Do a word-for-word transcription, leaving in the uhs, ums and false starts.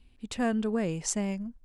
He turned away, saying,